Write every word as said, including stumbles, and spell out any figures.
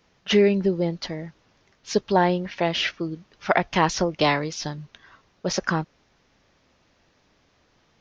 During the winter, supplying fresh food for a castle garrison was a complicated task.